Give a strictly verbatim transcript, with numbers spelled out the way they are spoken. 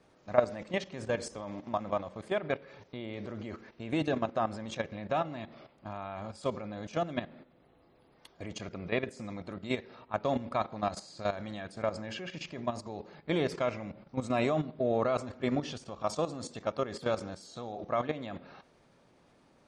разные книжки издательства Ман, Иванов и Фербер и других, и, видимо, там замечательные данные, собранные учеными, Ричардом Дэвидсоном и другие, о том, как у нас меняются разные шишечки в мозгу, или, скажем, узнаем о разных преимуществах осознанности, которые связаны с управлением